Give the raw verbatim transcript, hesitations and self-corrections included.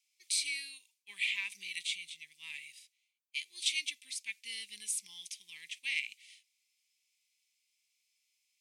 to or have made a change in your life, it will change your perspective in a small to large way.